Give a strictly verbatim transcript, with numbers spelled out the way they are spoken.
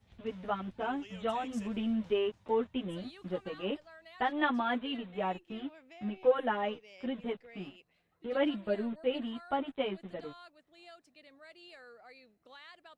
ವಿದ್ವಾಂಸ ಜಾನ್ ಗುಡಿನ್ ಡೆ ಕೋರ್ಟಿನೆ ಜೊತೆಗೆ ತನ್ನ ಮಾಜಿ ವಿದ್ಯಾರ್ಥಿ ನಿಕೋಲಾಯ್ ಕ್ರಿಜೆಸ್ಕಿ ಇವರಿಬ್ಬರು ಸೇರಿ ಪರಿಚಯಿಸಿದರು.